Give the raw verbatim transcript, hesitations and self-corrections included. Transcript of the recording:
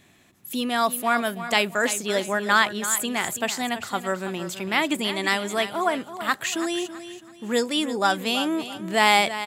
female form of diversity. Like, we're not used to seeing that, especially on a cover of a mainstream magazine. And I was like, oh, I'm actually really loving that